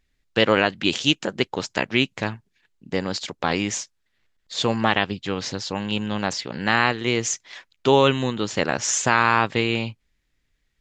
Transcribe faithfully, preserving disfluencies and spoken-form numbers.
pero las viejitas de Costa Rica, de nuestro país, son maravillosas, son himnos nacionales, todo el mundo se las sabe.